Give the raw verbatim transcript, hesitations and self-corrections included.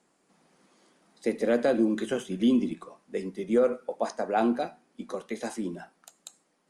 Se trata de un queso cilíndrico, de interior o pasta blanca y corteza fina.